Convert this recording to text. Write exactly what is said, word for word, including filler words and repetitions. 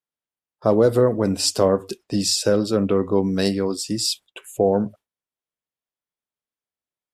However, when starved, these cells undergo meiosis to form